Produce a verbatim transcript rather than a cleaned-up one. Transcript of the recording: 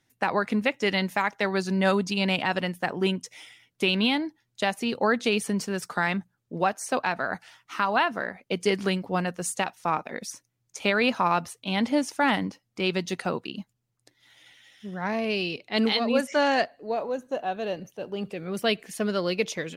that were convicted. In fact, there was no D N A evidence that linked Damien, Jesse, or Jason to this crime whatsoever. However, it did link one of the stepfathers, Terry Hobbs, and his friend, David Jacoby. Right. And, and what these, was the what was the evidence that linked him? It was like some of the ligatures